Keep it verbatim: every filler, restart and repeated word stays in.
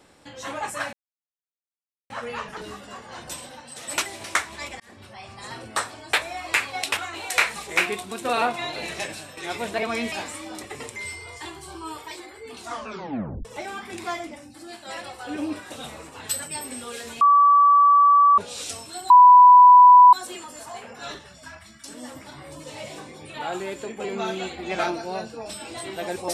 She wants to bring edit mo to ah. Tapos tayo maging ay, yung aking galing. Sarap yung lola niya. Bali, ito po yung pinirang ko. Tagal po.